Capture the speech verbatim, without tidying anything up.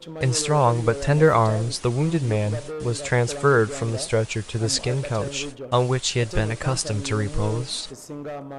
In strong but tender arms, the wounded man was transferred from the stretcher to the skin couch, on which he had been accustomed to repose.